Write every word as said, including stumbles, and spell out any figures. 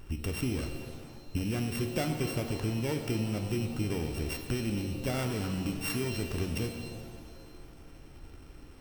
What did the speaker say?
Vita sua. Negli anni settanta è stato coinvolto in un avventuroso, sperimentale e ambizioso progetto